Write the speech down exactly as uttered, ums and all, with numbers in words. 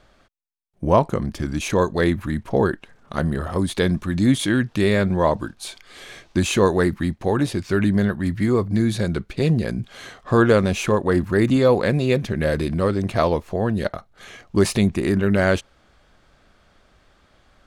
Welcome to the Shortwave Report. I'm your host and producer, Dan Roberts. The Shortwave Report is a thirty-minute review of news and opinion heard on the shortwave radio and the internet in Northern California. Listening to international